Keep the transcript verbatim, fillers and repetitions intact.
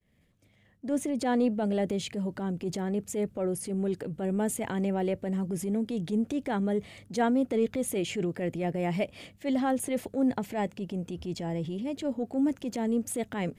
दूसरी जानिब बांग्लादेश के हुकाम की जानिब से पड़ोसी मुल्क बर्मा से आने वाले पनाह गुज़ीरों की गिनती का अमल जामे तरीके से शुरू कर दिया गया है। फ़िलहाल सिर्फ उन अफराद की गिनती की जा रही है जो हुकूमत की जानिब से कायम